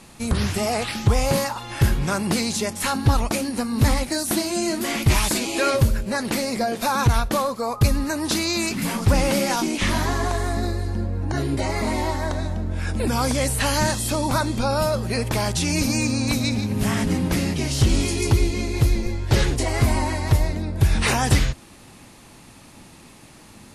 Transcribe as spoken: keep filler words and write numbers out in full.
인데 왜 넌 이제 tomorrow in the magazine 아직도 난 그걸 바라보고 있는지 왜 너의 사소한 버릇까지 나는 그게 싫은데 아직